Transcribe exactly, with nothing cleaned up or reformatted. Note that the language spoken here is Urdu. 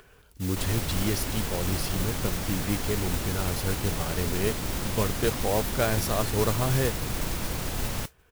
مجھے جی ایس ٹی پالیسی میں تبدیلی کے ممکنہ اثر کے بارے میں بڑھتے خوف کا احساس ہو رہا ہے۔